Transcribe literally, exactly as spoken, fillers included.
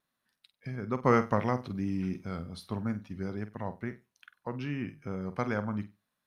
E dopo aver parlato di, ehm, strumenti veri e propri, oggi, ehm, parliamo di